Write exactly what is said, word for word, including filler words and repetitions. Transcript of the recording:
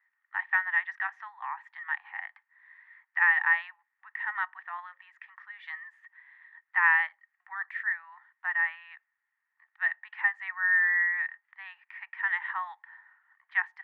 I found that I just got so lost in my head that I would come up with all of these conclusions that weren't true, but I, but because they were, they could kind of help justify